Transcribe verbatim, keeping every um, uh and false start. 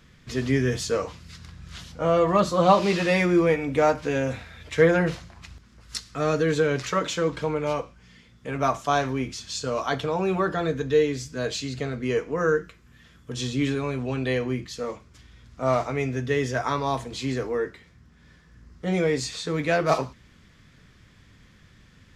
to do this. So uh, Russell helped me today. We went and got the trailer. Uh, there's a truck show coming up in about five weeks, so I can only work on it the days that she's gonna be at work, which is usually only one day a week. So uh, I mean the days that I'm off and she's at work. Anyways, so we got about